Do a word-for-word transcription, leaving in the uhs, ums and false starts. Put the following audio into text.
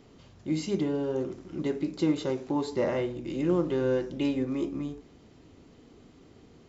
you see the the picture which I post that I you know the day you meet me